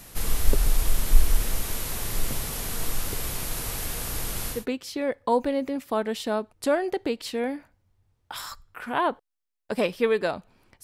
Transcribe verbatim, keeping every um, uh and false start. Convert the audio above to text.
The picture, open it in Photoshop, turn the picture. Oh, crap. Okay, here we go.